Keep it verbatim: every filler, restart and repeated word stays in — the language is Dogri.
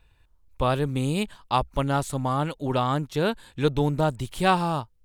पर में अपना समान उड़ान च लदोंदा दिक्खेआ हा।